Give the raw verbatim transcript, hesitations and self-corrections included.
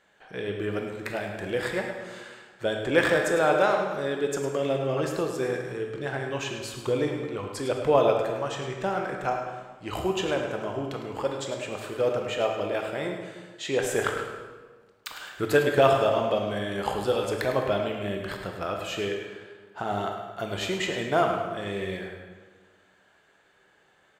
ביוונית נקרא אנטלחיה, והאנטלחיה אצל האדם, בעצם אומר לנו אריסטו, זה בני האנוש שמסוגלים להוציא לפועל עד כמה שניתן את הייחוד שלהם, את המהות המיוחדת שלהם שמפרידה אותם משאר בעלי החיים, שהיא השכל. יוצא מכך, והרמב"ם חוזר על זה כמה פעמים בכתביו, שהאנשים שאינם